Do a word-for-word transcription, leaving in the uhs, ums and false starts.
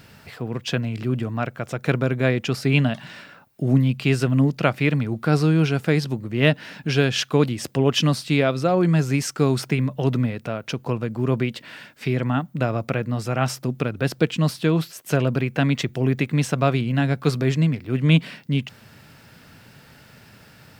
určený ľuďom Marka Zuckerberga je čosi iné. Úniky zvnútra firmy ukazujú, že Facebook vie, že škodí spoločnosti a v záujme ziskov s tým odmieta čokoľvek urobiť. Firma dáva prednosť rastu pred bezpečnosťou, s celebritami či politikmi sa baví inak ako s bežnými ľuďmi. Nič